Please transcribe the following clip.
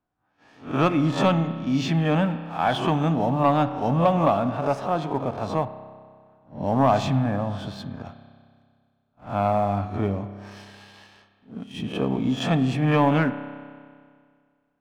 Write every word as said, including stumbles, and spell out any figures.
그러나 이천이십 년은 알 수 없는 원망한, 원망만 하다 사라질 것 같아서 너무 아쉽네요 하셨습니다. 아, 그래요. 진짜 뭐 이천이십 년을